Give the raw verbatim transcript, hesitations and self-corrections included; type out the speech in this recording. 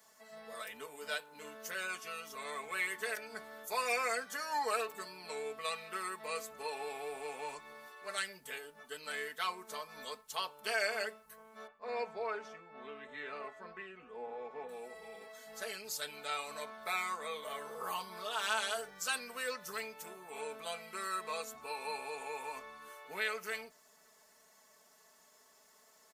where I know that new treasures are waiting for to welcome old Blunderbuss Bow. When I'm dead and laid out on the top deck, a voice you will hear from below, saying, send down a barrel of rum, lads, and we'll drink to old Blunderbuss Bow. We'll drink